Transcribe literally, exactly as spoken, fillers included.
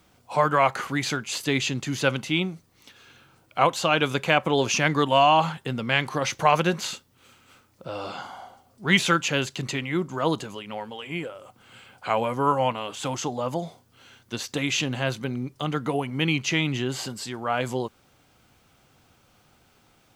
Hard Rock Research Station two seventeen, outside of the capital of Shangri-La in the Man-Crush Providence. Uh, research has continued relatively normally. Uh, however, on a social level, the station has been undergoing many changes since the arrival of